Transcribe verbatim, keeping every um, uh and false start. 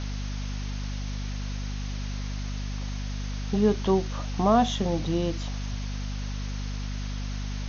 ютуб маша медведь